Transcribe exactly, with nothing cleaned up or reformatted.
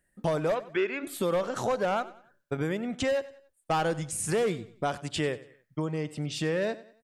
حالا بریم سراغ خودم و ببینیم که فرادیکس ری وقتی که دونیت میشه